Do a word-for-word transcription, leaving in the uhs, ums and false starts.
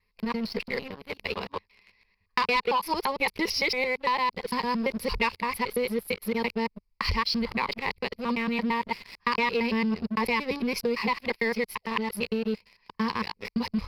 and I'm secure with it, baby. I also told you to share that I'm the stuff that is like that. Passionate about that, but no man in that. I am not having this to have the first that is a